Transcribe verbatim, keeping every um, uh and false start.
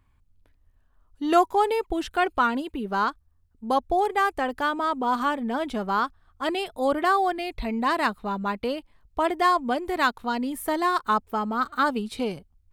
લોકોને પુષ્કળ પાણી પીવા, બપોરના તડકામાં બહાર ન જવા અને ઓરડાઓને ઠંડા રાખવા માટે પડદા બંધ રાખવાની સલાહ આપવામાં આવી છે.